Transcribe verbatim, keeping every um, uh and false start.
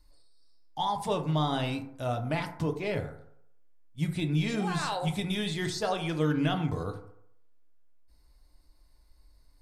off of my uh, MacBook Air. You can use wow. you can use your cellular number